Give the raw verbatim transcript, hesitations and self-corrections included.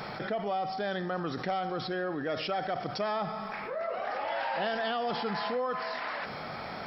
A couple outstanding members of Congress here. We got Shaka Fattah and Allison Swartz.